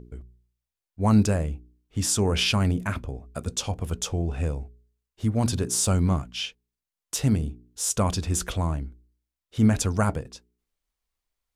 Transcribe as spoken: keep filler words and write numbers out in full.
One day, he saw a shiny apple at the top of a tall hill. He wanted it so much. Timmy started his climb. He met a rabbit.